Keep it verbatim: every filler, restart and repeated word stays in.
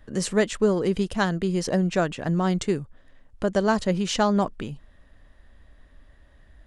This wretch will, if he can, be his own judge, and mine too, but the latter he shall not be.